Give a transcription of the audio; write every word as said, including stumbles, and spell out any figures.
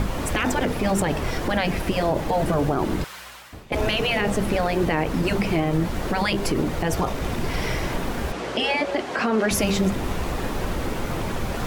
So that's what it feels like when I feel overwhelmed. And maybe that's a feeling that you can relate to as well. In conversations,